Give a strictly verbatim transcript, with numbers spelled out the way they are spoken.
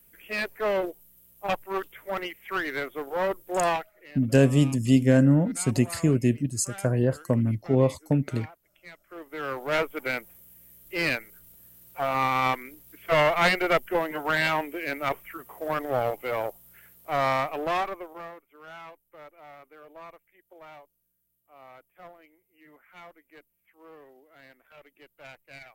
You can't go up Route twenty-three. There's a roadblock. David Vigano se décrit au début de sa carrière comme un coureur complet. Um, so I ended up going around and up through Cornwallville. Uh, a lot of the roads are out, but uh, there are a lot of people out uh, telling you how to get through and how to get back out.